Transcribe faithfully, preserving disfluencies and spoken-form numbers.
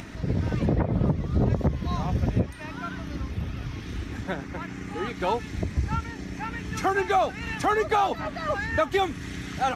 There you go. Turn and go. Turn and go. Now give him.